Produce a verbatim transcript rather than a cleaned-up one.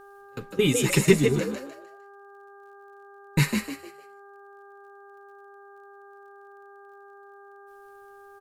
Uh, please, continue.